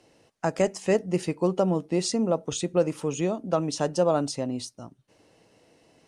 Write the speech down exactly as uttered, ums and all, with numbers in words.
Aquest fet dificulta moltíssim la possible difusió del missatge valencianista.